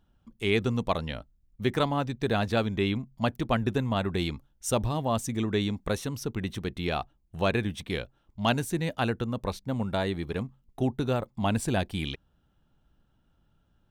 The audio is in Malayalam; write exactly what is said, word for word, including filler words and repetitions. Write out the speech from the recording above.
ഏതെന്ന് പറഞ്ഞ് വിക്രമാദിത്യരാജാവിന്റെയും മറ്റു പണ്ഡിതന്മാരുടെയും സഭാവാസികളുടെയും പ്രശംസ പിടിച്ചുപറ്റിയ വരരുചിക്ക് മനസ്സിനെ അലട്ടുന്ന പ്രശ്നമുണ്ടായ വിവരം കൂട്ടുകാർ മനസ്സിലാക്കിയില്ലേ